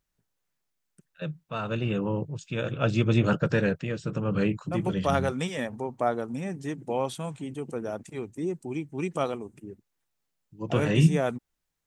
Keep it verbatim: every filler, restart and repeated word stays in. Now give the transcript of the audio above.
अरे पागल ही है वो, उसकी अजीब अजीब हरकतें रहती है, उससे तो मैं भाई खुद ना ही वो परेशान हूँ। पागल नहीं है, वो पागल नहीं है, ये बॉसों की जो प्रजाति होती है पूरी पूरी पागल होती है। वो तो अगर है ही। किसी आदमी